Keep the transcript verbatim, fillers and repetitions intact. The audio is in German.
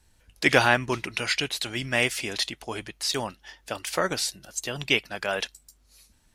Der Geheimbund unterstützte wie Mayfield die Prohibition, während Ferguson als deren Gegner galt.